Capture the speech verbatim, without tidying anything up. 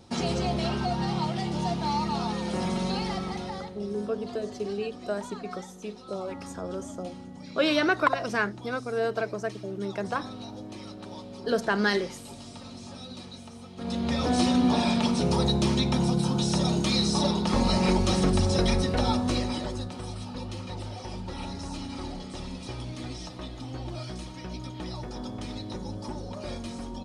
Un poquito de chilito, así picosito, de que sabroso. Oye, ya me acordé, o sea, ya me acordé de otra cosa que también me encanta. Los tamales.